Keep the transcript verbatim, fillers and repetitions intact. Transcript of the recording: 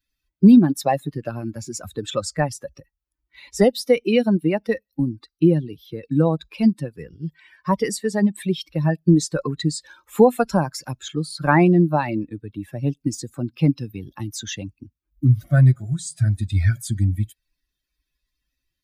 Niemand zweifelte daran, dass es auf dem Schloss geisterte. Selbst der ehrenwerte und ehrliche Lord Canterville hatte es für seine Pflicht gehalten, Mister Otis vor Vertragsabschluss reinen Wein über die Verhältnisse von Canterville einzuschenken. Und meine Großtante, die Herzogin Wit...